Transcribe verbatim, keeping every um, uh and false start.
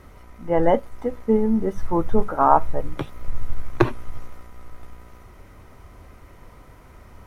Der letzte Film des Fotografen.